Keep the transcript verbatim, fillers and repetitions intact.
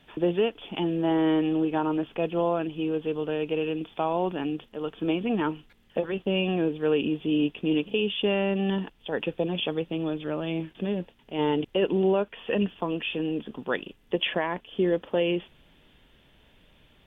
visit, and then we got on the schedule, and he was able to get it installed, and it looks amazing now. Everything was really easy communication, start to finish, everything was really smooth, and it looks and functions great. The track he replaced